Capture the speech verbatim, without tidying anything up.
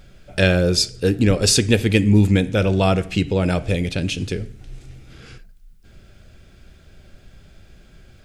as a, you know, a significant movement that a lot of people are now paying attention to.